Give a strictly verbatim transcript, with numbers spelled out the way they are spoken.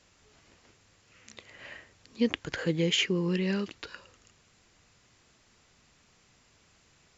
нет подходящего варианта